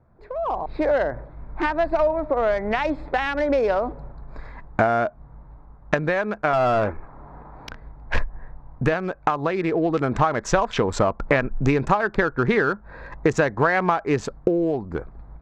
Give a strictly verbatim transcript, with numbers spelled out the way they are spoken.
Troll. Sure. Have us over for a nice family meal. Uh, and then, uh, then a lady older than time itself shows up, and the entire character here is that Grandma is old.